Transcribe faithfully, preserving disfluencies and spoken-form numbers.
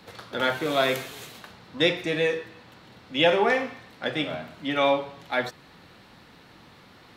And I feel like Nick did it the other way. I think, right. you know, I've